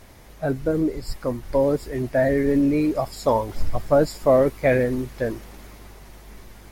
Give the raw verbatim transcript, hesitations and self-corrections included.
The album is composed entirely of songs, a first for Carrington.